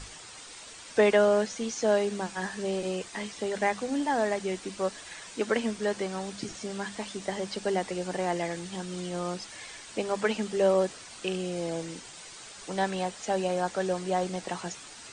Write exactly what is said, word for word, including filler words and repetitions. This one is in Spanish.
Pero sí soy más de, ay, soy reacumuladora yo, tipo, yo por ejemplo tengo muchísimas cajitas de chocolate que me regalaron mis amigos. Tengo por ejemplo em, una amiga que se había ido a Colombia y me trajo así